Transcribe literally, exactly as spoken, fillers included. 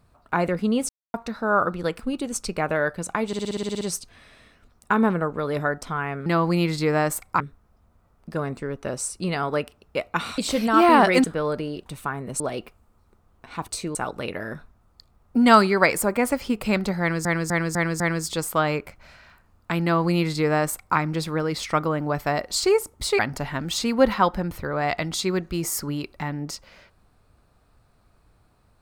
either he needs to talk to her or be like, can we do this together? Because I just, just, I'm having a really hard time. No, we need to do this. I'm going through with this, you know, like it, it should not yeah, be Ray's ability to find this, like, have to out later. No, you're right. So I guess if he came to her and was and was and was and was and was just like, I know we need to do this. I'm just really struggling with it. She's she went to him. She would help him through it, and she would be sweet and